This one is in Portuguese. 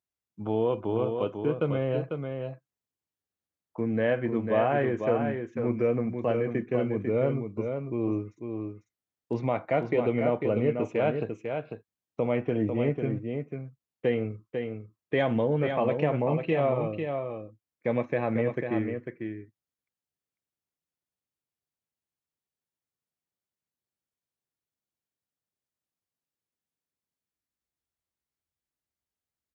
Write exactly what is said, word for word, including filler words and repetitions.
Boa, boa, boa, pode boa, ser também, pode ser é. também, é. Com neve do Dubai, mudando o planeta inteiro, mudando, mudando. Os, os, os macacos iam dominar o planeta, você acha? Você acha? São mais inteligentes, né? Tem, tem, tem a mão, né? Fala que é a mão que é, que é, que é uma ferramenta, é uma ferramenta que, que...